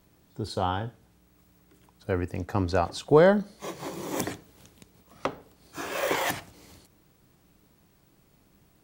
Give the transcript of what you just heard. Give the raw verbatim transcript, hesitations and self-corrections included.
the side. So everything comes out square.